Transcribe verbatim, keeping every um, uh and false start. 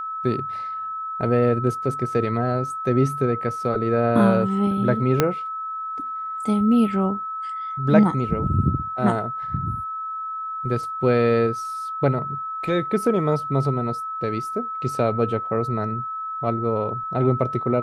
Sí. A ver, después, ¿qué serie más? ¿Te viste de A casualidad Black ver, Mirror? The Mirror. Black No, Mirror. no. Ah, después, bueno, ¿qué, qué serie más, más o menos te viste? Quizá BoJack Horseman o algo, algo en particular.